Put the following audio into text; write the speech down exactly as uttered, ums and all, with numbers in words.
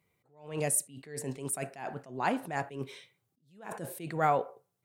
growing as speakers and things like that with the life mapping, you have to figure out